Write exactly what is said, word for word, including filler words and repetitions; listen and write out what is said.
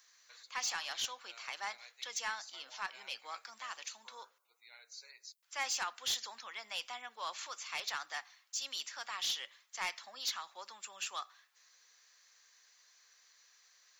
他想要收回台湾，这将引发与美国更大的冲突。在小布什总统任内担任过副财长的基米特大使在同一场活动中说，